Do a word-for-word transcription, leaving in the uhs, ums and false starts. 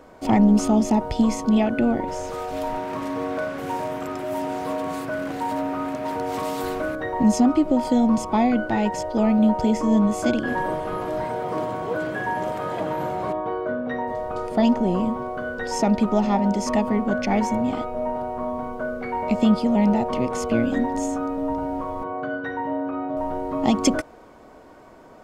find themselves at peace in the outdoors. And some people feel inspired by exploring new places in the city. Frankly, some people haven't discovered what drives them yet. I think you learn that through experience. I like to